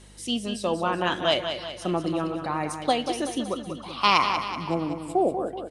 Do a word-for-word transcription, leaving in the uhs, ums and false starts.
season, so why not let some of the younger guys play just to see what we have going forward.